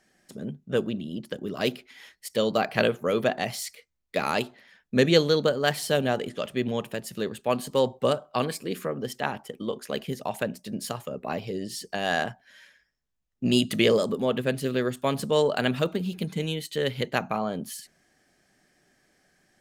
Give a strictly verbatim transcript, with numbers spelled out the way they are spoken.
that we need, that we like. Still that kind of Rover-esque guy. Maybe a little bit less so now that he's got to be more defensively responsible. But honestly, from the start, it looks like his offense didn't suffer by his uh, need to be a little bit more defensively responsible. And I'm hoping he continues to hit that balance.